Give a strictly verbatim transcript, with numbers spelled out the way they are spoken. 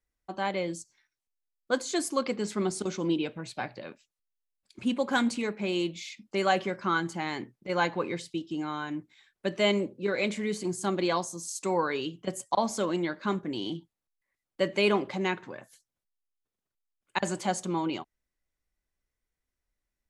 that is, let's just look at this from a social media perspective. People come to your page, they like your content, they like what you're speaking on, but then you're introducing somebody else's story that's also in your company that they don't connect with as a testimonial.